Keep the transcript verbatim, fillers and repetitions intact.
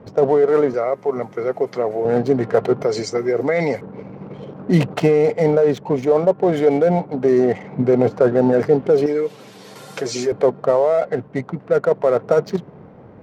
Esta fue realizada por la empresa Cotrafue y el Sindicato de Taxistas de Armenia, y que en la discusión la posición de, de, de nuestra gremial siempre ha sido que si se tocaba el pico y placa para taxis,